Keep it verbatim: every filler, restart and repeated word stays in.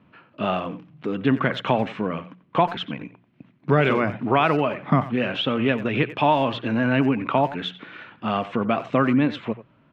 uh, the Democrats called for a caucus meeting. Right so, away. Right away. Huh. Yeah. So, yeah, they hit pause, and then they went in caucus uh, for about thirty minutes before